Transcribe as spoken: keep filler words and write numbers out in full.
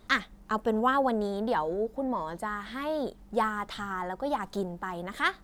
อ่ะเอาเป็นว่าวันนี้เดี๋ยวคุณหมอจะให้ยาทานแล้วก็ยากินไปนะคะ